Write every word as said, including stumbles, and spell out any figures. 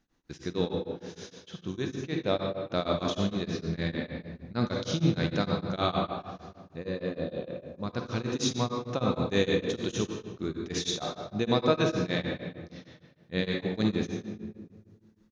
ですけど、ちょっと植え付けてあった場所にですね、なんか菌がいたのか、えーまた枯れてしまったので、ちょっとショックでした。で、またですね、えーここにですね、